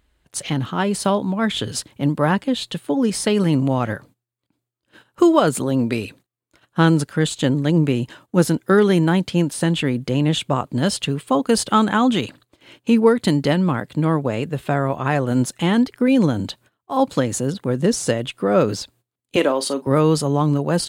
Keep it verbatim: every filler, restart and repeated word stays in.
and high salt marshes in brackish to fully saline water. Who was Lyngby? Hans Christian Lyngby was an early nineteenth century Danish botanist who focused on algae. He worked in Denmark, Norway, the Faroe Islands, and Greenland, all places where this sedge grows. It also grows along the west